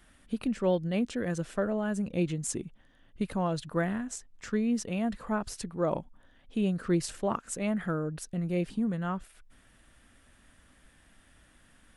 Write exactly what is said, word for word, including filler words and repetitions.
He controlled nature as a fertilizing agency. He caused grass, trees, and crops to grow. He increased flocks and herds and gave human off